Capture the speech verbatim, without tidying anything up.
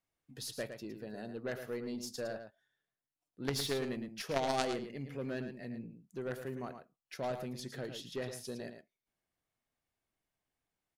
perspective, and, and the referee needs to listen and try and implement, and the referee might try things the coach suggests, and it